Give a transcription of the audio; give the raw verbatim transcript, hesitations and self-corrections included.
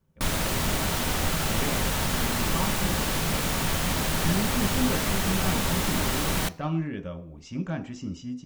当日的五行干支信息。